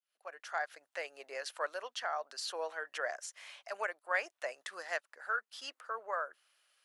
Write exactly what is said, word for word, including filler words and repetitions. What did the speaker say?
What a trifling thing it is for a little child to soil her dress, and what a great thing to have her keep her word.